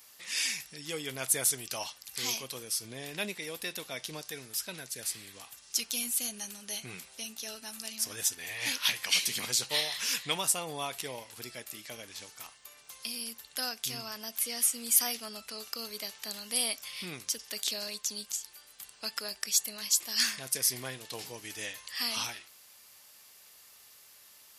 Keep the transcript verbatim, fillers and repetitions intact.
いよいよ夏休みということですね、はい、何か予定とか決まってるんですか、夏休みは。受験生なので、うん、勉強頑張ります。そうですね、はい、はい、頑張っていきましょう。野間さんは今日振り返っていかがでしょうか。えー、っと今日は夏休み最後の登校日だったので、うん、ちょっと今日一日ワクワクしてました。夏休み前の登校日で、はい、はい、